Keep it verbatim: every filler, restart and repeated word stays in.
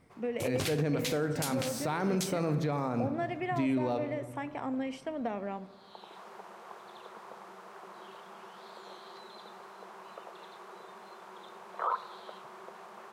Böyle and he said to him a third time, Simon, son of John, do you love me? Böyle sanki anlayışlı mı davran?